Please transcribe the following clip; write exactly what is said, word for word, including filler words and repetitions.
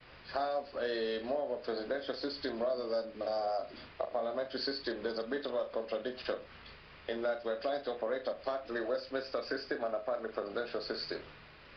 have a more of a presidential system rather than uh, a parliamentary system, there's a bit of a contradiction in that we're trying to operate a partly Westminster system and a partly presidential system.